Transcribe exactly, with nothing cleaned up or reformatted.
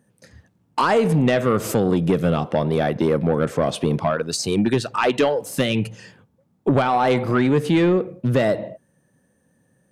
I've never fully given up on the idea of Morgan Frost being part of this team because I don't think, while I agree with you that